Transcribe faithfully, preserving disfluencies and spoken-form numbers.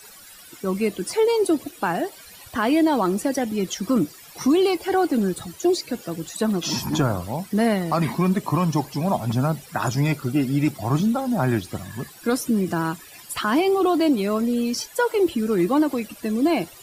여기에 또 챌린저 폭발, 다이애나 왕사자비의 죽음, 구일일 테러 등을 적중시켰다고 주장하고 있습니다. 진짜요? 네. 아니 그런데 그런 적중은 언제나 나중에 그게 일이 벌어진 다음에 알려지더라고요. 그렇습니다. 사행으로 된 예언이 시적인 비유로 일관하고 있기 때문에